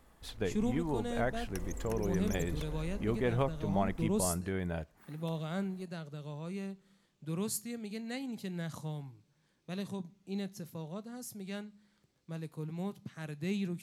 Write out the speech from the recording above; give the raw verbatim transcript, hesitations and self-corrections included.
So that you will actually be totally amazed. You'll get hooked and want to keep on doing that. یعنی واقعاً یه دغدغه‌های درستیه. میگه نه اینی که نخوام، ولی خب این اتفاقات هست. میگن ملک الموت پرده ای رو